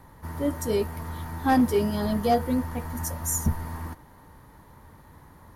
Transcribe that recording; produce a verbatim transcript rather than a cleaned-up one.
They take hunting and gathering practices.